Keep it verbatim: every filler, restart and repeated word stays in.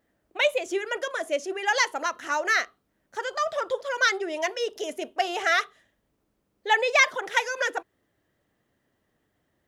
ไม่เสียชีวิตมันก็เหมือนเสียชีวิตแล้วแหละสำหรับเขาน่ะเขาจะต้องทนทุกข์ทรมานอยู่อย่างนั้นมีกี่สิบปีฮะแล้วนี่ญาติคนไข้ก็กำลังจะ